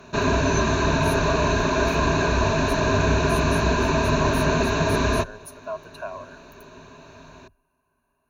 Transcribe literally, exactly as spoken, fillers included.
About the tower.